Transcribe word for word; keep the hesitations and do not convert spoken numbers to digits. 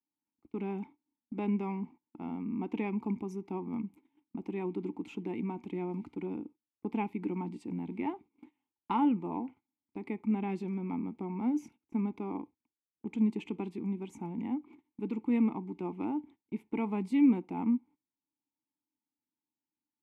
które będą materiałem kompozytowym, materiału do druku trzy D i materiałem, który potrafi gromadzić energię, albo, tak jak na razie my mamy pomysł, chcemy to uczynić jeszcze bardziej uniwersalnie, wydrukujemy obudowę i wprowadzimy tam